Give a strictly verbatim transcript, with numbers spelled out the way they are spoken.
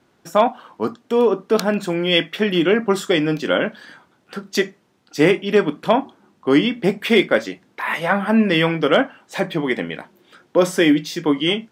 그래서 어떠어떠한 종류의 편리를 볼 수가 있는지를 특집 제일 회부터 거의 백 회까지 다양한 내용들을 살펴보게 됩니다. 버스의 위치 보기,